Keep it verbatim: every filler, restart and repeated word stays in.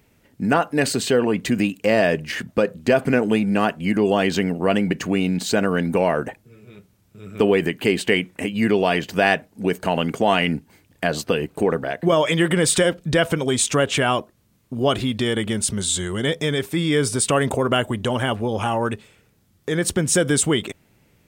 Not necessarily to the edge, but definitely not utilizing running between center and guard mm-hmm. Mm-hmm. the way that K-State utilized that with Colin Klein as the quarterback. Well, and you're going to st- definitely stretch out what he did against Mizzou. And, it, and if he is the starting quarterback, we don't have Will Howard. And it's been said this week,